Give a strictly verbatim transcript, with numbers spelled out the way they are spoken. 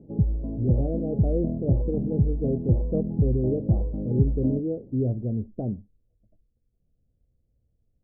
Llegaron al país tras tres meses de autostop por Europa, Oriente Medio y Afganistán.